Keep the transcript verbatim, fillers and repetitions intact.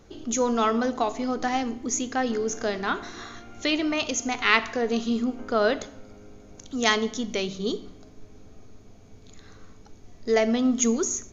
जो normal coffee होता है उसी का यूज़ करना। फिर मैं इसमें ऐड कर रही हूँ कर्ड यानी कि दही, लेमन जूस